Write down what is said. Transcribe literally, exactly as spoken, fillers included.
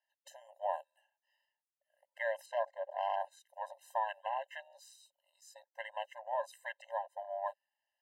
two one. Gareth Southgate asked, was it fine margins? He said pretty much it was. Fred de Jong for more.